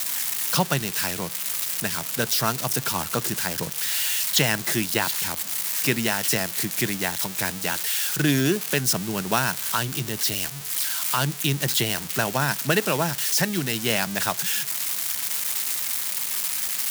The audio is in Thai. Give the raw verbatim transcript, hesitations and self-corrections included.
เข้าไปในท้ายรถนะครับ the trunk of the car ก็คือท้ายรถ jam คือยัดครับกริยา jam คือกริยาของการยัดหรือเป็นสำนวนว่า I'm in a jam I'm in a jam แปลว่าไม่ได้แปลว่าฉันอยู่ในแยมนะครับ